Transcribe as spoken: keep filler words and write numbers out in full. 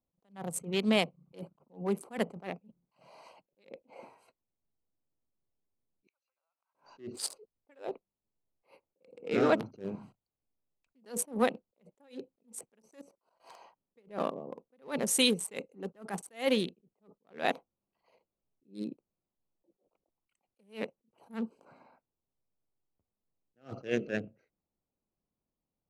Van a recibirme es como muy fuerte para mí. Eh Sí. Perdón. Eh, No, bueno. está bien. Entonces, bueno, estoy en ese proceso, pero pero bueno, sí, se lo tengo que hacer y tengo que volver. Y eh, ajá. No, está bien, está bien.